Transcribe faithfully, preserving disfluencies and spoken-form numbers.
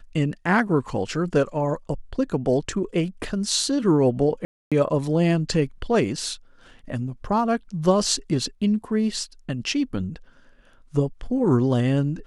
in agriculture that are applicable to a considerable area of land take place, and the product thus is increased and cheapened, the poorer land